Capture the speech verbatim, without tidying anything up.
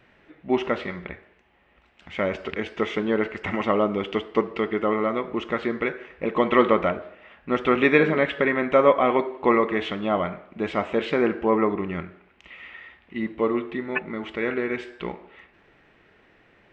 busca siempre. O sea, esto, estos señores que estamos hablando, estos tontos que estamos hablando, busca siempre el control total. Nuestros líderes han experimentado algo con lo que soñaban, deshacerse del pueblo gruñón. Y por último, me gustaría leer esto.